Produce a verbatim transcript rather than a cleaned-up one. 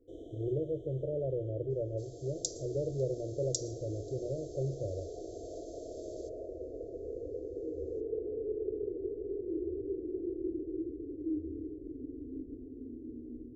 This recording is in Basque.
Bulego zentralaren ardura nagusia alderdiaren antolakuntza nazionala zaintzea da.